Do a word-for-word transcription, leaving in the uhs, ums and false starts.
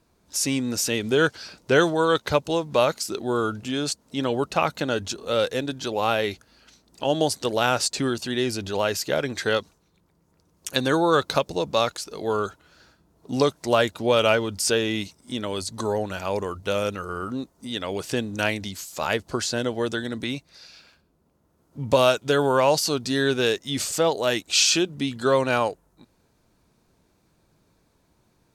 seem the same. There, there were a couple of bucks that were just, you know, we're talking a uh, end of July, almost the last two or three days of July scouting trip. And there were a couple of bucks that were, looked like what I would say, you know, is grown out or done or, you know, within ninety-five percent of where they're going to be. But there were also deer that you felt like should be grown out